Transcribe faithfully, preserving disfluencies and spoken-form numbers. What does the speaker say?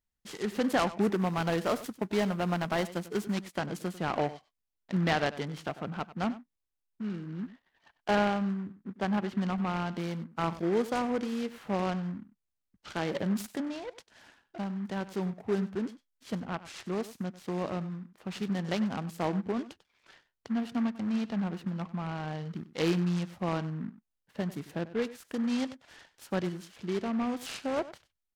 Ich, ich finde es ja auch gut, immer mal Neues auszuprobieren und wenn man dann weiß, das ist nichts, dann ist das ja auch ein Mehrwert, den ich davon habe, ne? Mhm. Ähm, dann habe ich mir nochmal den Arosa Hoodie von drei Ems genäht. Ähm, der hat so einen coolen Bündchenabschluss mit so ähm, verschiedenen Längen am Saumbund. Den habe ich nochmal genäht. Dann habe ich mir nochmal die Amy von Fancy Fabrics genäht. Das war dieses Fledermaus-Shirt.